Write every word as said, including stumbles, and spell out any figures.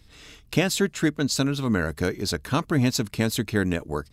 Cancer Treatment Centers of America is a comprehensive cancer care network